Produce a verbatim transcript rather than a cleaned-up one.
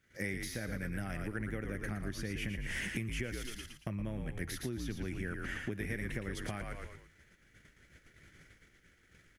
age seven and nine. We're going to go to that conversation in just a moment, exclusively here with the Hidden Killers Pod.